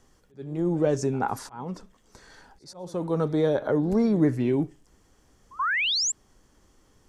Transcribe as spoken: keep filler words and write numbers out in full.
the new resin that I've found. It's also going to be a, a re-review